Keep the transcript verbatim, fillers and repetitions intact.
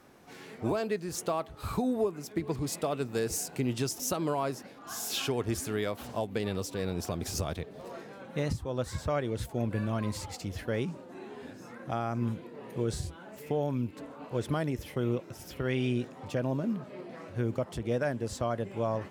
When did it start? Who were these people who started this? Can you just summarize short history of Albanian Australian Islamic Society? Yes, well, the society was formed in nineteen sixty-three. Um, it was formed was mainly through three gentlemen who got together and decided, well,